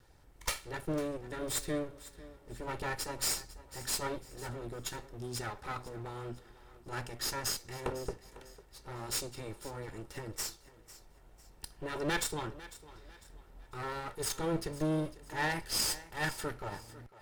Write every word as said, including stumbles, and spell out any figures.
Definitely those two. If you like Axe X, Excite, definitely go check these out. Paco Rabanne, Black Excess, and uh, C K Euphoria Intense. Now the next one, uh, it's going to be Axe Africa.